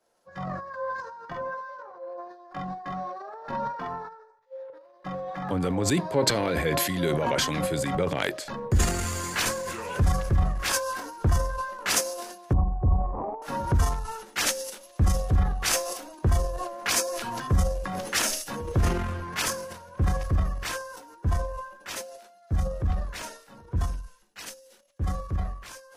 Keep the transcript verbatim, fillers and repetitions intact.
Unser Musikportal hält viele Überraschungen für Sie bereit.